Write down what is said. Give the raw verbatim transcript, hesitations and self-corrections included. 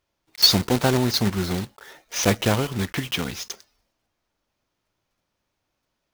Son pantalon et son blouson, sa carrure de culturiste.